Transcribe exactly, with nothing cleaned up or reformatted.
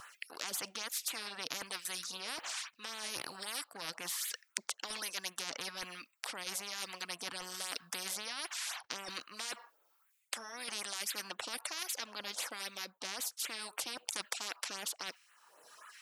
as it gets to the end of the year, my work work is only going to get even crazier. I'm going to get a lot busier. Um, my priority lies in the podcast. I'm going to try my best to keep the podcast up